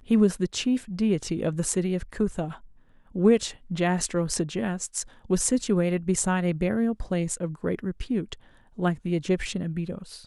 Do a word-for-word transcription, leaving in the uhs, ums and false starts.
He was the chief deity of the city of Kutha, which, Jastrow suggests, was situated beside a burial place of great repute, like the Egyptian Abydos.